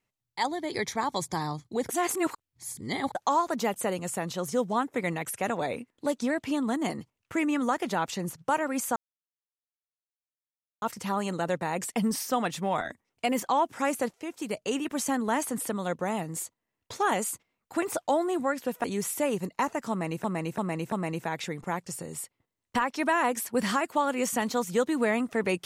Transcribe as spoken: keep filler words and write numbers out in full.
Elevate your travel style with Zest new Snow. All the jet-setting essentials you'll want for your next getaway, like European linen, premium luggage options, buttery soft Italian leather bags, and so much more. And is all priced at fifty to eighty percent less than similar brands. Plus, Quince only works with use safe and ethical manuf- manufacturing practices. Pack your bags with high-quality essentials you'll be wearing for vacation.